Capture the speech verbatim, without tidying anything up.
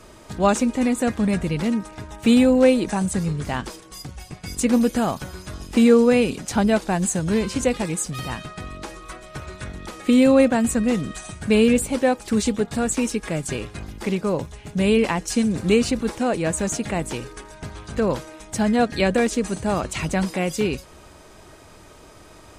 워싱턴에서 보내드리는 브이오에이 방송입니다. 지금부터 브이오에이 저녁 방송을 시작하겠습니다. 브이오에이 방송은 매일 새벽 두 시부터 세 시까지, 그리고 매일 아침 네 시부터 여섯 시까지, 또 저녁 여덟 시부터 자정까지